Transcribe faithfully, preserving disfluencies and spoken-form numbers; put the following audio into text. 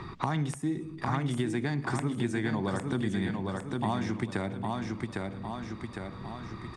Hangisi hangi gezegen kızıl gezegen olarak da bilinen olarak da A Jüpiter, A Jüpiter, A Jüpiter, A Jüpiter.